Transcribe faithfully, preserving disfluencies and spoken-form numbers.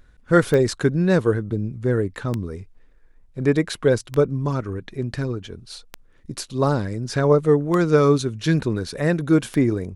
Her face could never have been very comely, and it expressed but moderate intelligence. Its lines, however, were those of gentleness and good feeling,